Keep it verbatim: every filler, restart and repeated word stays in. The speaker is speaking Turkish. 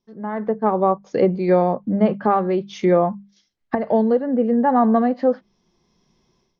nerede kahvaltı ediyor, ne kahve içiyor. Hani onların dilinden anlamaya çalışıyorum